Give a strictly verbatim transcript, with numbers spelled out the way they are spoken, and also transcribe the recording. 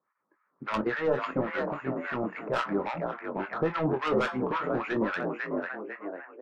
Dans les réactions de combustion du carburant, de très nombreux radicaux sont générés.